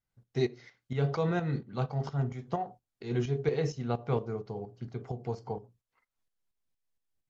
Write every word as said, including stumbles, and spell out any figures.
T'es- Il y a quand même la contrainte du temps et le G P S, il a peur de l'autoroute. Il te propose quoi?